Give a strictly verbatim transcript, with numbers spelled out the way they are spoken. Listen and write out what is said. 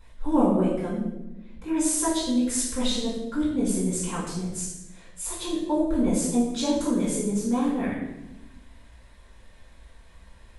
Poor Wakem! There is such an expression of goodness in his countenance, such an openness and gentleness in his manner.